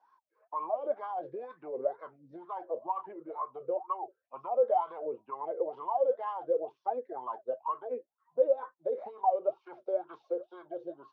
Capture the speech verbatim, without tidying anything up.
A lot of guys did do it. Like, just like a lot of people that don't know. Another guy that was doing it, it was a lot of guys that was thinking like that. But they they they came out of the fifth and the sixth and this and the